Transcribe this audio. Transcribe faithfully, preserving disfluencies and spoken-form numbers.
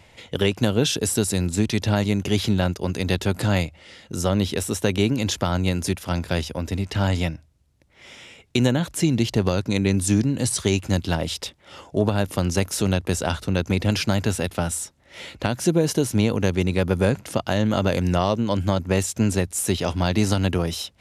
Regnerisch ist es in Süditalien, Griechenland und in der Türkei. Sonnig ist es dagegen in Spanien, Südfrankreich und in Italien. In der Nacht ziehen dichte Wolken in den Süden, es regnet leicht. Oberhalb von sechshundert bis achthundert Metern schneit es etwas. Tagsüber ist es mehr oder weniger bewölkt, vor allem aber im Norden und Nordwesten setzt sich auch mal die Sonne durch.